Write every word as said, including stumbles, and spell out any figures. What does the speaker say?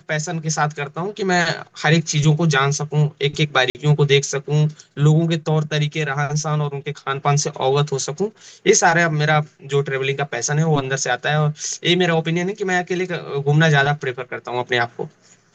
Passion के साथ करता हूँ कि मैं हर एक चीजों को जान सकूं, एक एक बारीकियों को देख सकूं, लोगों के तौर तरीके, रहन सहन और उनके खान पान से अवगत हो सकूं। ये सारा मेरा जो ट्रेवलिंग का पैशन है वो अंदर से आता है, और ये मेरा ओपिनियन है कि मैं अकेले घूमना ज्यादा प्रेफर करता हूँ अपने आप को।